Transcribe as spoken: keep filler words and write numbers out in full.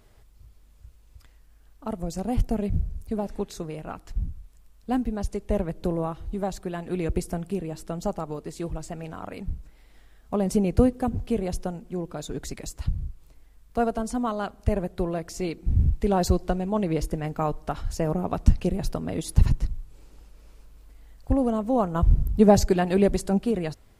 Arvoisa rehtori, hyvät kutsuvieraat. Lämpimästi tervetuloa Jyväskylän yliopiston kirjaston satavuotisjuhlaseminaariin. Olen Sini Tuikka kirjaston julkaisuyksiköstä. Toivotan samalla tervetulleeksi tilaisuuttamme moniviestimen kautta seuraavat kirjastomme ystävät. Kuluvana vuonna Jyväskylän yliopiston kirjasto